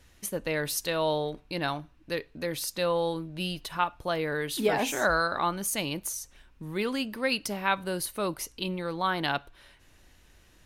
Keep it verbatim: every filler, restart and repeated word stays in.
that they are still, you know, they're, they're still the top players for yes. sure on the Saints. Really great to have those folks in your lineup.